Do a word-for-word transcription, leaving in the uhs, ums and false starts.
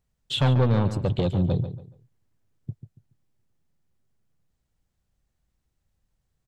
সঙ্গ নেওয়া উচিত আর কি এখন ভাই।